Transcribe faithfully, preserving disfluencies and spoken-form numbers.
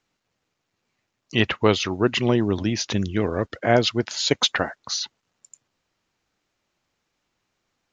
It was originally released in Europe as with six tracks.